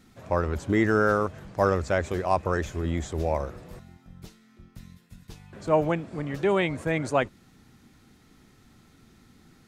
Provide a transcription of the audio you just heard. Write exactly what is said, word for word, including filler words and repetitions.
Part of it's meter error, part of it's actually operational use of water. So when, when you're doing things like